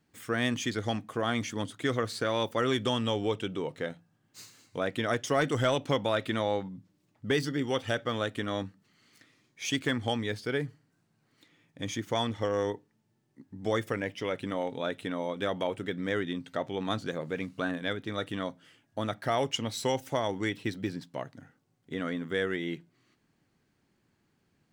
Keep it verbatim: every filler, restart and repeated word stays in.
friend, she's at home crying, she wants to kill herself. I really don't know what to do, okay? Like, you know, I try to help her, but like, you know, basically what happened, like, you know, she came home yesterday and she found her boyfriend actually, like, you know, like, you know, they're about to get married in a couple of months. They have a wedding plan and everything, like, you know, on a couch, on a sofa with his business partner, you know, in a very